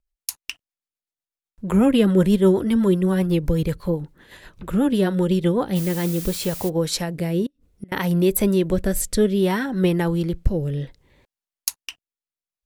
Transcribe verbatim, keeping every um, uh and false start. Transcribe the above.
Gloria Mũrirũ nĩ mũini wa nyĩmbo irĩkũ? Gloria Mũrirũ ainaga nyĩmbo cia kũgoca Ngai na ainĩte nyĩmbo ta Story ya Mena Willy Paul.